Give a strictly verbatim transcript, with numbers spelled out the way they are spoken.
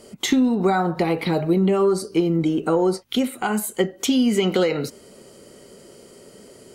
Two round die-cut windows in the O's give us a teasing glimpse